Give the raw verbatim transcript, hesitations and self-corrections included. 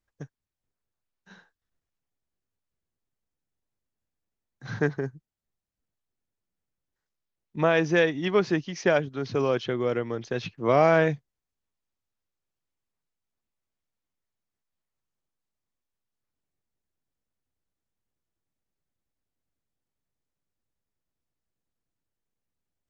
Mas é, e você, o que que você acha do Ancelotti agora, mano? Você acha que vai?